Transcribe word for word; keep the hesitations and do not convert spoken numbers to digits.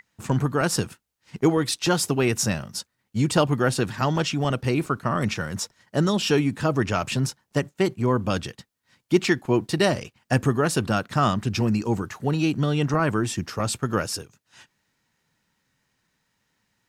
From Progressive. It works just the way it sounds. You tell Progressive how much you want to pay for car insurance, and they'll show you coverage options that fit your budget. Get your quote today at Progressive dot com to join the over twenty-eight million drivers who trust Progressive.